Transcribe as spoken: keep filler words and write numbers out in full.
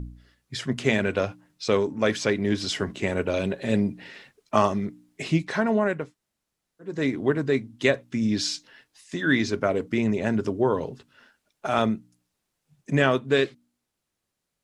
He's from Canada. So LifeSite News is from Canada. And, and um, he kind of wanted to, where did they, where did they get these theories about it being the end of the world? Um, now that